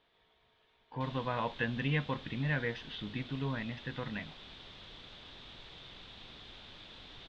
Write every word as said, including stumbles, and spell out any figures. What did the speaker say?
Córdoba obtendría por primera vez su título en este torneo.